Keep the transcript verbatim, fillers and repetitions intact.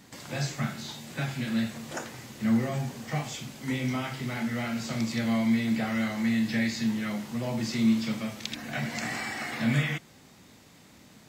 Best friends, definitely. You know, we're all, perhaps me and Marky might be writing a song together, or me and Gary, or me and Jason, you know, we'll all be seeing each other. And maybe